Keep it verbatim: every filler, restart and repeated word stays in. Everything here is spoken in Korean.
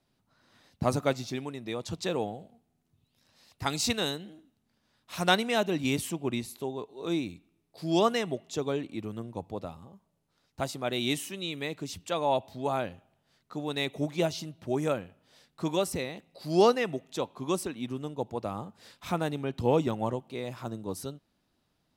다섯 가지 질문인데요. 첫째로, 당신은 하나님의 아들 예수 그리스도의 구원의 목적을 이루는 것보다, 다시 말해 예수님의 그 십자가와 부활, 그분의 고귀하신 보혈, 그것의 구원의 목적, 그것을 이루는 것보다 하나님을 더 영화롭게 하는 것은